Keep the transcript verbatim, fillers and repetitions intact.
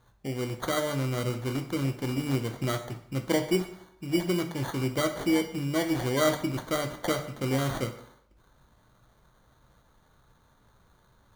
увеличаване на разделителните линии в НАТО. Напротив, виждаме консолидация и нови желаящи да станат част от Алианса.